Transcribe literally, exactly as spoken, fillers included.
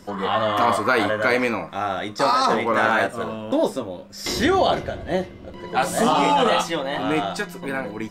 あそうだいいっかいめのああ一応最初に言ったやつ。そもそも塩あるからね。あそうだ塩ね。めっちゃつなんか俺